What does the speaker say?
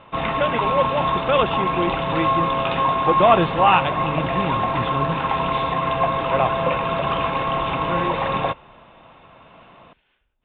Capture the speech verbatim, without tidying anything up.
Tell me, the Lord wants to fellowship with, with you, but God is light, and in Him is no darkness.